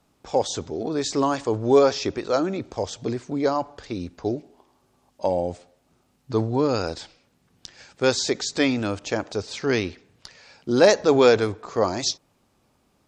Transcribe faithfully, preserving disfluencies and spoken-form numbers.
possible, this life of worship, it's only possible if we are people of the Word. Verse sixteen of chapter three. Let the word of Christ